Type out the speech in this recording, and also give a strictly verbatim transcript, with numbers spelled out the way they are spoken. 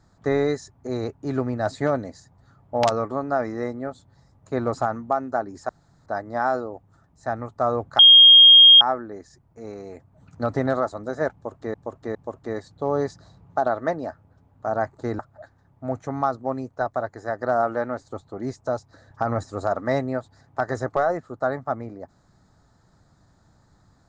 eh, iluminaciones o adornos navideños que los han vandalizado, dañado, se han hurtado cables, eh, no tiene razón de ser, porque, porque, porque esto es para Armenia, para que la, mucho más bonita, para que sea agradable a nuestros turistas, a nuestros armenios, para que se pueda disfrutar en familia.